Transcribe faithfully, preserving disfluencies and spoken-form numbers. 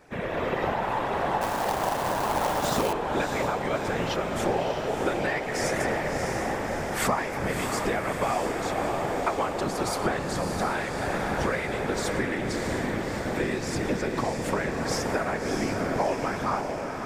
So let me have your attention for the next five minutes thereabout. I want us to spend some time praying in the Spirit. This is a conference that I believe with all my heart